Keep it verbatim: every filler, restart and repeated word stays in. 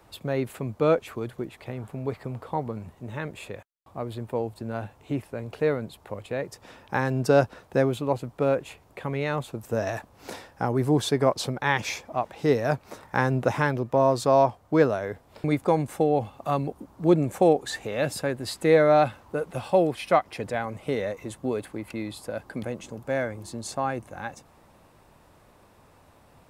It's made from birchwood which came from Wickham Common in Hampshire. I was involved in a heathland clearance project, and uh, there was a lot of birch coming out of there. Uh, we've also got some ash up here, and the handlebars are willow. We've gone for um, wooden forks here, so the steerer, the, the whole structure down here is wood. We've used uh, conventional bearings inside that.